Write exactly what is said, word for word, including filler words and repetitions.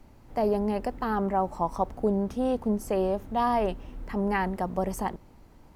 แต่ยังไงก็ตามเราขอขอบคุณที่คุณเซฟได้ทำงานกับบริษัท